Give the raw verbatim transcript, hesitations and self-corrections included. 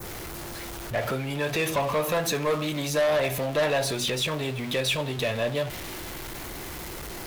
La communauté francophone se mobilisa et fonda l'Association d'éducation des Canadiens.